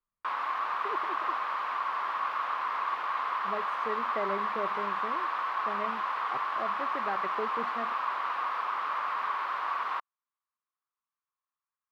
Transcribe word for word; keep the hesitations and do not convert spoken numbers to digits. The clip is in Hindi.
नेचुरल टैलेंट कहते हैं इसे। टैलेंट अब ऑब्वियस सी बात है, कोई कुछ ना